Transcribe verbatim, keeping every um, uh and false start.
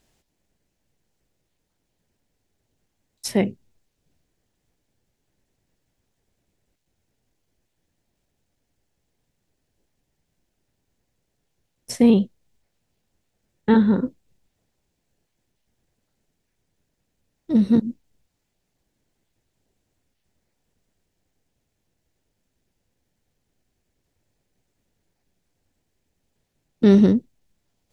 Sei. Sim. Aham. Uhum. Uhum.